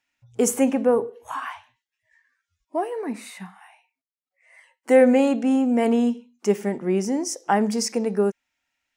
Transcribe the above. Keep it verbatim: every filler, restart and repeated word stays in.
is think about why. Why am I shy? There may be many different reasons. I'm just going to go